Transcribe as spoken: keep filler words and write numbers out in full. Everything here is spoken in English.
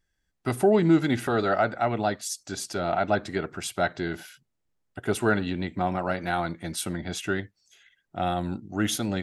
Before we move any further, I'd, I would like to just, uh, I'd like to get a perspective, because we're in a unique moment right now in, in swimming history. Um, recently,